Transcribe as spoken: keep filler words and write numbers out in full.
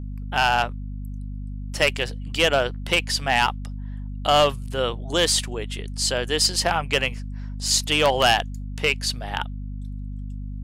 I take a get a Pix map of the list widget. So this is how I'm going to steal that Pix map.